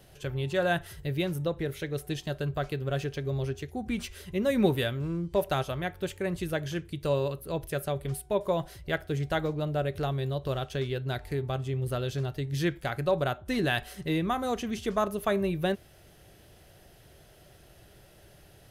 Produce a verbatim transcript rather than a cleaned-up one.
jeszcze w niedzielę, więc do pierwszego stycznia ten pakiet w razie czego możecie kupić. No i mówię, powtarzam, jak ktoś kręci za grzybki, to opcja całkiem spoko, jak ktoś i tak ogląda reklamy, no to raczej jednak bardziej mu zależy na tych grzybkach. Dobra, tyle. Mamy oczywiście bardzo fajny event.